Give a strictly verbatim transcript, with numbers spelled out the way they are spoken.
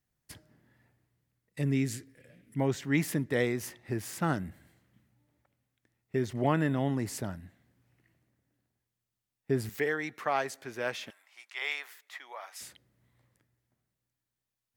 in these most recent days, his son, his one and only son, his very prized possession, he gave to us.